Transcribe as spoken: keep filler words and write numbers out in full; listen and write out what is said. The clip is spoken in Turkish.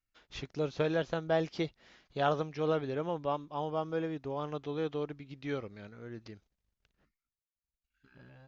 Şıkları söylersen belki yardımcı olabilirim ama ben, ama ben böyle bir Doğu Anadolu'ya doğru bir gidiyorum yani öyle diyeyim.